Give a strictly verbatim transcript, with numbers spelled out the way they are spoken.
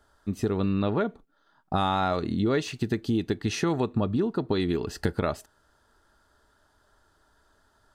ориентированы на веб, а ю ай-щики такие, так еще вот мобилка появилась как раз.